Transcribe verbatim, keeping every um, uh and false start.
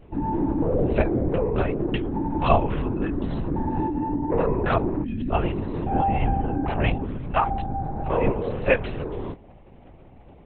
Set the light to powerful lips. The cup is ice for him, drink not, for himself.